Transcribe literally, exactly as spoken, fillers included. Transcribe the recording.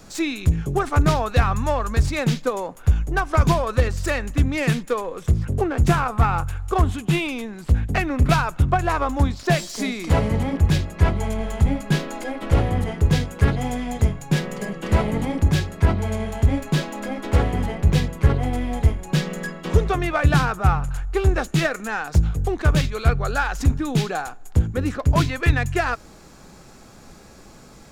Sí, huérfano de amor me siento, náufrago de sentimientos. Una chava con sus jeans en un rap bailaba muy sexy. Junto a mí bailaba, qué lindas piernas, un cabello largo a la cintura. Me dijo, oye, ven acá.